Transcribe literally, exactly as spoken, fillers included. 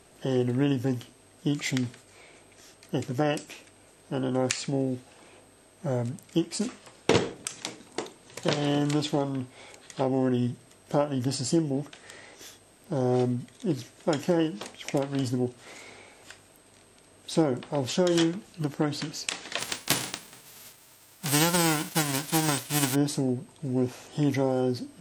and a really big entry at the back and a nice small um, exit. And this one I've already partly disassembled. Um, it's okay, it's quite reasonable. So I'll show you the process. The other thing that's almost universal with hairdryers